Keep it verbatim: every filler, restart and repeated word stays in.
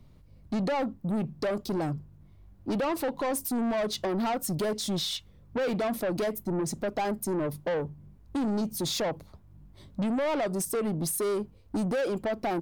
the dog grip don kill am. E don focus too much on how to get rich wey e don forget the most important thing of all, im need to chop. The moral of the story be say e dey important